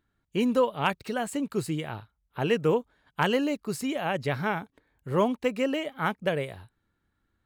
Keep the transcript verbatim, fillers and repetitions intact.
ᱤᱧ ᱫᱚ art class ᱤᱧ ᱠᱩᱥᱤᱭᱟᱜᱼᱟ ᱾ ᱟᱞᱮ ᱫᱚ ᱟᱞᱮ ᱞᱮ ᱠᱩᱥᱤᱭᱟᱜᱼᱟ ᱡᱟᱦᱟᱸ ᱨᱚᱝ ᱛᱮᱜᱮ ᱞᱮ ᱟᱸᱠ ᱫᱟᱲᱮᱭᱟᱜᱼᱟ ᱾